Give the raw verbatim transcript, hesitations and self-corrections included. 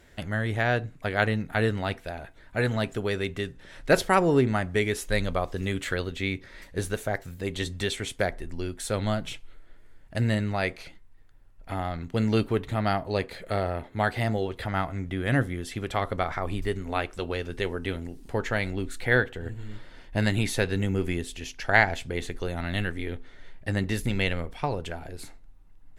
nightmare he had. Like I didn't I didn't like that. I didn't like the way they did. That's probably my biggest thing about the new trilogy is the fact that they just disrespected Luke so much. And then like um, when Luke would come out, like uh, Mark Hamill would come out and do interviews, he would talk about how he didn't like the way that they were doing portraying Luke's character. Mm-hmm. And then he said the new movie is just trash, basically, on an interview. And then Disney made him apologize.